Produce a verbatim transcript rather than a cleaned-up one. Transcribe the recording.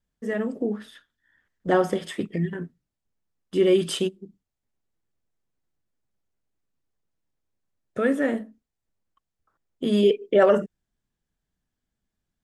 fizeram um curso, dá o certificado direitinho. Pois é. E elas